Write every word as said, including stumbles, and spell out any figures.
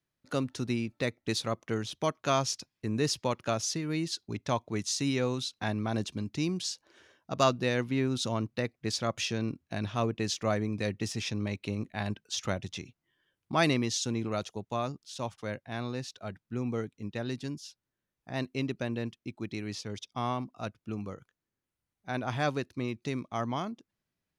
welcome to the Tech Disruptors podcast. In this podcast series, we talk with C E Os and management teams about their views on tech disruption and how it is driving their decision making and strategy. My name is Sunil Rajgopal, software analyst at Bloomberg Intelligence and independent equity research arm at Bloomberg. And I have with me Tim Armand.